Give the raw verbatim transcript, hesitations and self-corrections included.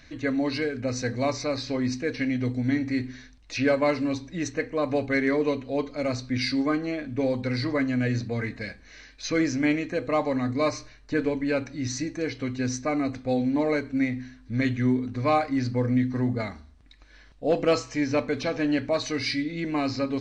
Ќе може да се гласа со истечени документи чија важност истекла во периодот од распишување до одржување на изборите. Со измените право на глас ќе добијат и сите што ќе станат полнолетни меѓу два изборни круга. Образци за печатење пасоши има за